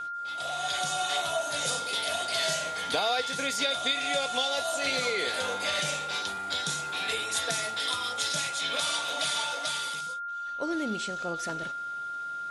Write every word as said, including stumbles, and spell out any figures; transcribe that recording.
Давайте, друзья, вперед, молодцы! Олена Міщенко, Олександр